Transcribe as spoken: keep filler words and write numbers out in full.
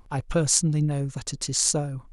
I personally know that it is so.